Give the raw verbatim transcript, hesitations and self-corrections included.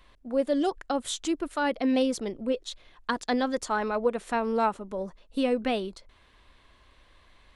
With a look of stupefied amazement which, at another time, I would have found laughable, he obeyed.